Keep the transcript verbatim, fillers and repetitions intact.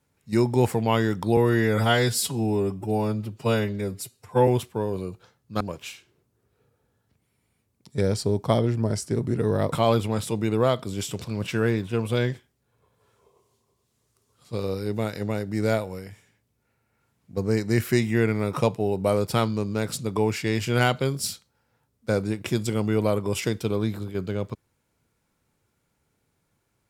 You'll go from all your glory in high school to going to playing against pros, pros, and not much. Yeah, so college might still be the route. College might still be the route because you're still playing with your age. You know what I'm saying? So it might it might be that way. But they, they figured in a couple, by the time the next negotiation happens, that the kids are going to be allowed to go straight to the league and get the up.